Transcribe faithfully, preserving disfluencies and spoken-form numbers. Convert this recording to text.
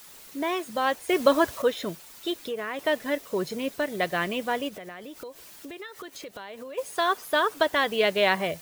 मैं इस बात से बहुत खुश हूँ कि किराए का घर खोजने पर लगाने वाली दलाली को बिना कुछ छिपाए हुए साफ साफ बता दिया गया है।